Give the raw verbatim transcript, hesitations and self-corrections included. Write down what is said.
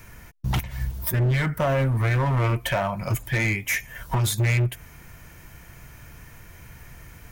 The nearby railroad town of Page was named